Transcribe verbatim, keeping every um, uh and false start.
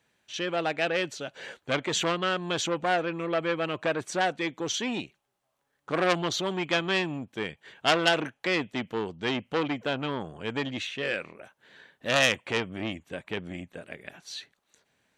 faceva la carezza perché sua mamma e suo padre non l'avevano carezzato, e così, cromosomicamente, all'archetipo dei Politano e degli Scerra. Eh, che vita, che vita, ragazzi.